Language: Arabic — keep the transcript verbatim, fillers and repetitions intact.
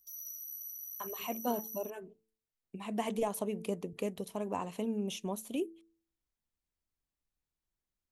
اما احب اتفرج، بحب اهدي اعصابي بجد بجد واتفرج بقى على فيلم مش مصري.